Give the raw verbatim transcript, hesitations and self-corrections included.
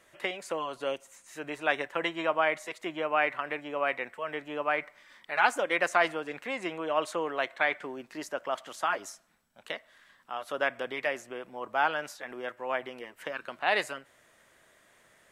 thing. So, so, so this is like a thirty gigabyte, sixty gigabyte, one hundred gigabyte, and two hundred gigabyte. And as the data size was increasing, we also like try to increase the cluster size, okay, uh, so that the data is more balanced and we are providing a fair comparison.